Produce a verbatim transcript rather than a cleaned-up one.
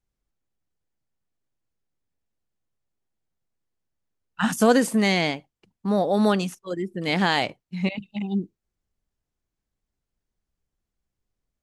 あ、そうですね。もう主にそうですね。はい。